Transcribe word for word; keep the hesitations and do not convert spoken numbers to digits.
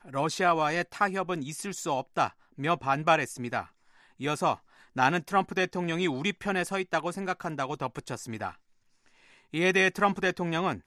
러시아와의 타협은 있을 수 없다며 반발했습니다. 이어서 나는 트럼프 대통령이 우리 편에 서 있다고 생각한다고 덧붙였습니다. 이에 대해 트럼프 대통령은